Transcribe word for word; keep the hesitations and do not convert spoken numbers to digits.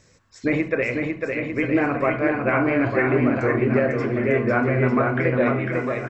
ಸ್ನೇಹಿತರೆ ಸ್ನೇಹಿತರೆ ವಿಜ್ಞಾನ ಪಾಠ ಗ್ರಾಮೀಣ ಹಳ್ಳಿ ಮತ್ತು ವಿದ್ಯಾರ್ಥಿಗಳಿಗೆ ಗ್ರಾಮೀಣ ಮಕ್ಕಳಿಗಾಗಿ